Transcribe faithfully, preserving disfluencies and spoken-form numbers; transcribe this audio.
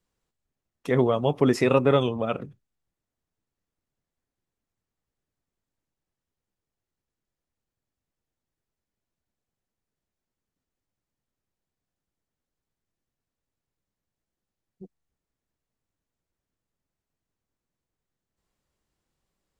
Que jugamos policía y ratero en los barrios.